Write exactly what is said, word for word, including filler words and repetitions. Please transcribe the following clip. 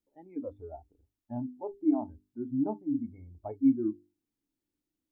any of us are after. And let's be honest, there's nothing to be gained by either